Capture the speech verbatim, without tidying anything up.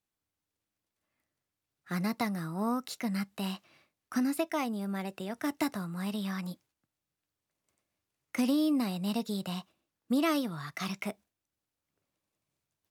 あなたが大きくなってこの世界に生まれてよかったと思えるように。クリーンなエネルギーで未来を明るく。